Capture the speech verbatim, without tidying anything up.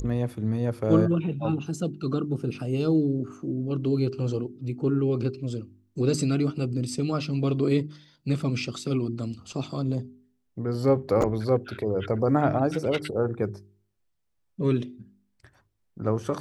مية في المية. ف كل واحد بقى على حسب تجاربه في الحياة و- وبرضه وجهة نظره، دي كل وجهة نظره. وده سيناريو احنا بنرسمه عشان برضه ايه، نفهم الشخصية اللي قدامنا، صح ولا ايه؟ بالظبط اه بالظبط كده. طب انا عايز اسألك سؤال كده. قول لي. لو شخص